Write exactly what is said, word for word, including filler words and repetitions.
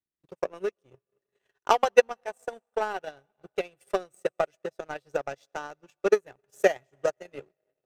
Estou falando aqui. Há uma demarcação clara do que é a infância para os personagens abastados. Por exemplo, Sérgio, do Ateneu.